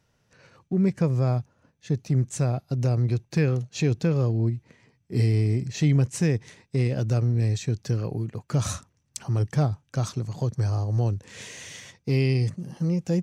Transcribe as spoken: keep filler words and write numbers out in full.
ומקווה שתמצא אדם יותר, שיותר ראוי, שימצא אדם שיותר ראוי לו. כך המלכה, כך לפחות מהארמון. אני